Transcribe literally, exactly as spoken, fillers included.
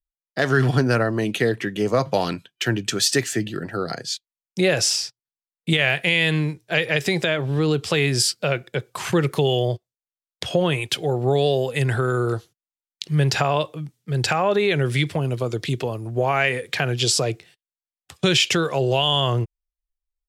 everyone that our main character gave up on turned into a stick figure in her eyes. Yes. Yeah. And I, I think that really plays a, a critical point or role in her mental mentality and her viewpoint of other people, and why it kind of just like pushed her along